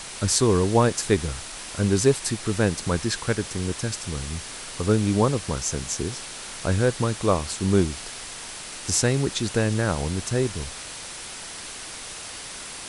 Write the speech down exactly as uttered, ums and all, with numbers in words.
I saw a white figure, and as if to prevent my discrediting the testimony of only one of my senses, I heard my glass removed, the same which is there now on the table.